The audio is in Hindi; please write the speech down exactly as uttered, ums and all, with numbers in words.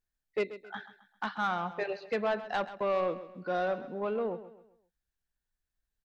फिर हाँ, फिर उसके बाद आप गरम वो लो।